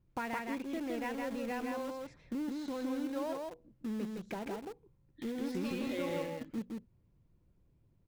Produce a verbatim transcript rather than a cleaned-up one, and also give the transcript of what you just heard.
para ir generando, digamos, un sonido mexicano. Sí, eh,